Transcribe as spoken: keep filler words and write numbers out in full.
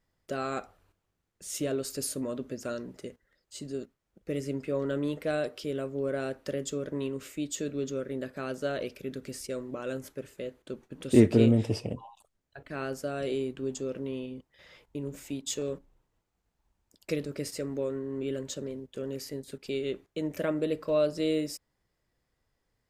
sia allo stesso modo pesante. Ci do- per esempio, ho un'amica che lavora tre giorni in ufficio e due giorni da casa e credo che sia un balance perfetto, piuttosto Sì, che probabilmente sì. a casa e due giorni in ufficio. Credo che sia un buon bilanciamento, nel senso che entrambe le cose